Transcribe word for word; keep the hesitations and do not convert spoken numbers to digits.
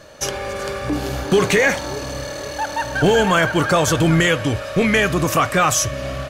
Por quê? Uma é por causa do medo, o medo do fracasso.